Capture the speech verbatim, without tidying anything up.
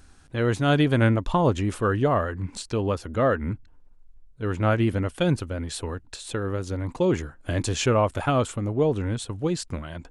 There was not even an apology for a yard, still less a garden. There was not even a fence of any sort to serve as an enclosure and to shut off the house from the wilderness of waste land.